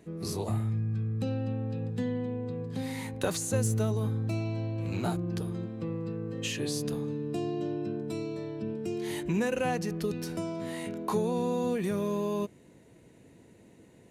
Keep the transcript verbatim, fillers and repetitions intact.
зла. Та все стало надто чисто. Не раді тут кольор.